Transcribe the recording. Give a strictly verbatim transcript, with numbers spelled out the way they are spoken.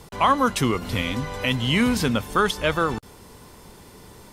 Armor to obtain and use in the first ever